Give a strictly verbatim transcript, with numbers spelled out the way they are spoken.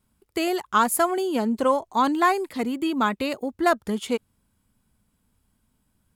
તેલ આસવણી યંત્રો ઓનલાઈન ખરીદી માટે ઉપલબ્ધ છે.